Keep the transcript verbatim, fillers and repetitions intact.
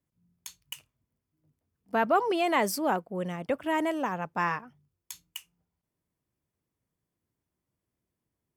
Babanmu yana zuwa gona duk ranar Laraba.